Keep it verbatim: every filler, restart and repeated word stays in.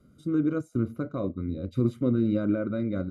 Aslında biraz sınıfta kaldın ya. Çalışmadığın yerlerden geldin.